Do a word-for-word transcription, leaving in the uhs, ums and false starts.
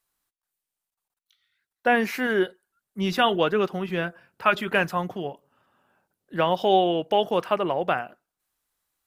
但是你像我这个同学，他去干仓库，然后包括他的老板，